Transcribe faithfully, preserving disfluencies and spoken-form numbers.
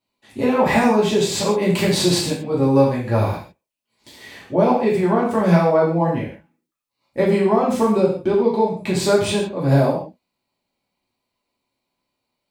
You know, hell is just so inconsistent with a loving God. Well, if you run from hell, I warn you. If you run from the biblical conception of hell,